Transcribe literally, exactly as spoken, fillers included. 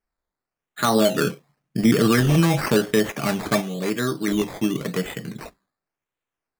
However, the original surfaced on some later reissue editions.